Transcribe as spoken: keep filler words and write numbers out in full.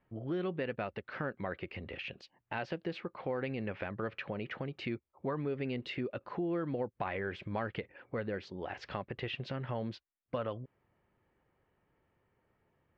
A little bit about the current market conditions. As of this recording in November of twenty twenty-two, we're moving into a cooler, more buyer's market where there's less competitions on homes, but a